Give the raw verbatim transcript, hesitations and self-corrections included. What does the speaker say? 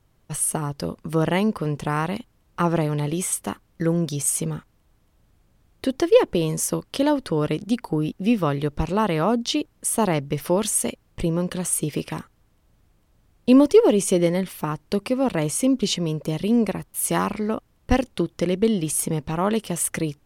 passato vorrei incontrare, avrei una lista lunghissima. Tuttavia penso che l'autore di cui vi voglio parlare oggi sarebbe forse primo in classifica. Il motivo risiede nel fatto che vorrei semplicemente ringraziarlo per tutte le bellissime parole che ha scritto